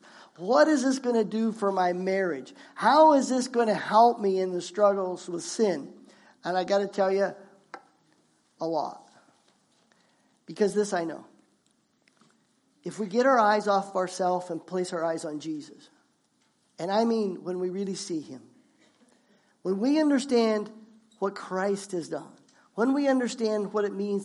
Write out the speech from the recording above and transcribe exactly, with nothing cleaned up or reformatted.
What is this going to do for my marriage? How is this going to help me in the struggles with sin? And I got to tell you, a lot. Because this I know. If we get our eyes off of ourselves and place our eyes on Jesus, and I mean when we really see him, when we understand what Christ has done, when we understand what it means